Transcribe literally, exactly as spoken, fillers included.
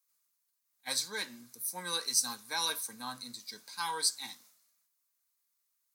As written, the formula is not valid for non-integer powers n.